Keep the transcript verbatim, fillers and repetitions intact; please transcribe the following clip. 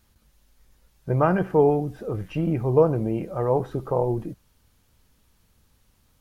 The manifolds of G holonomy are also called